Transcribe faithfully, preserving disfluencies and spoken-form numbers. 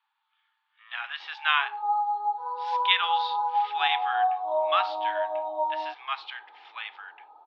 Now this is not Skittles flavored mustard. This is mustard flavored.